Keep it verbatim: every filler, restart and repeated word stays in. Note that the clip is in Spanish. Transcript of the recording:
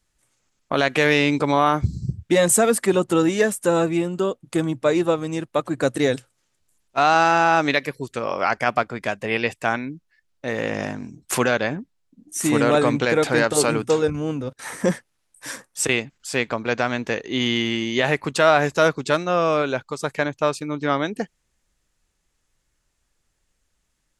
Hola Kevin, ¿cómo va? Bien, sabes que el otro día estaba viendo que en mi país va a venir Paco y Catriel. Ah, mira que justo acá Paco y Catriel están eh, furor, ¿eh? Sí, Furor igual en- creo completo que y en todo, en absoluto. todo el mundo. Sí, sí, completamente. ¿Y, y has escuchado, has estado escuchando las cosas que han estado haciendo últimamente?